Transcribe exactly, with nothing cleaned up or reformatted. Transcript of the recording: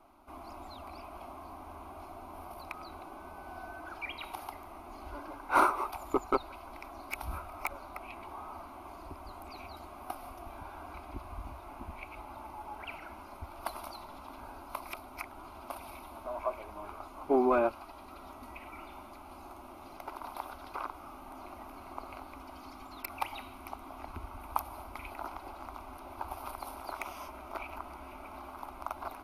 ほんまや。